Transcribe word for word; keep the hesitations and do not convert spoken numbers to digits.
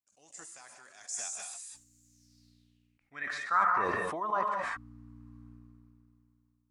Ultrafactor X F. When extracted, four life...